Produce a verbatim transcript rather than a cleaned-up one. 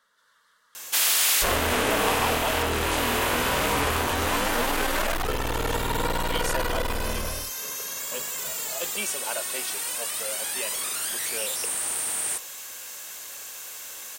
Decent, like, a, a decent adaptation of the, of the enemy, which uh,